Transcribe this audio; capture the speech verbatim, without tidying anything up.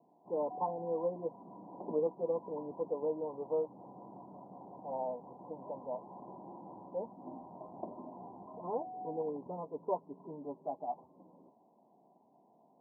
The Pioneer radio, we hooked it up, and when you put the radio in reverse, uh, the screen comes out. Okay? Alright? And then when you turn off the truck, the screen goes back out.